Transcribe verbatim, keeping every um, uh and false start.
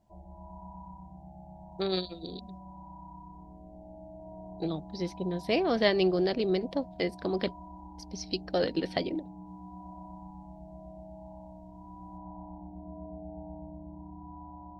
Mm, no, pues es que no sé, o sea, ningún alimento es como que específico del desayuno.